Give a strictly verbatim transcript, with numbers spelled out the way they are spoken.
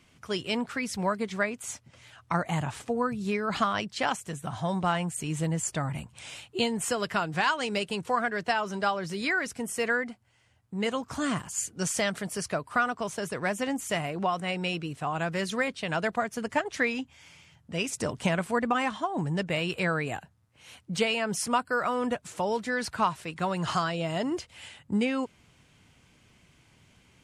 Increased mortgage rates are at a four-year high just as the home buying season is starting. In Silicon Valley, making four hundred thousand dollars a year is considered middle class. The San Francisco Chronicle says that residents say while they may be thought of as rich in other parts of the country, they still can't afford to buy a home in the Bay Area. J M. Smucker owned Folgers Coffee going high end. New